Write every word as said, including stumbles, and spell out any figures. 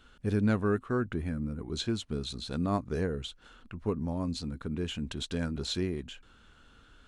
It had never occurred to him that it was his business, and not theirs, to put Mons in a condition to stand a siege.